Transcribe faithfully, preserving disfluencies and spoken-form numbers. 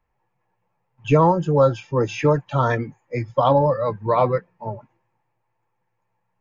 Jones was for a short time a follower of Robert Owen.